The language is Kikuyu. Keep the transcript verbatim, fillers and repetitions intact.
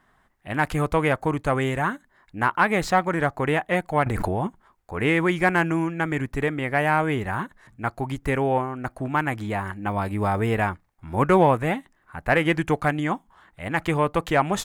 ena kĩhoto gĩa kũruta wĩra na agecagũrĩra kũrĩa ekwandĩkwo kũrĩ wĩigananu na mĩrutĩre mĩega ya wĩra na kũgitĩrwo na kumanagia na wagi wa wĩra. Mũndũ wothe hatarĩ gĩthutũkanio ena kĩhoto kĩa